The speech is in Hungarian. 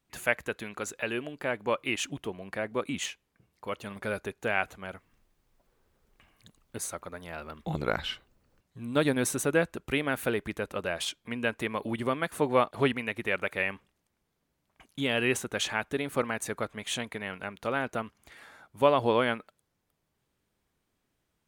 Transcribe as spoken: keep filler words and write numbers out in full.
fektetünk az előmunkákba és utómunkákba is. Kortyánom kellett egy teát, mert összeakad a nyelvem. András. Nagyon összeszedett, prémán felépített adás. Minden téma úgy van megfogva, hogy mindenkit érdekeljen. Ilyen részletes háttérinformációkat még senkinél nem találtam. Valahol olyan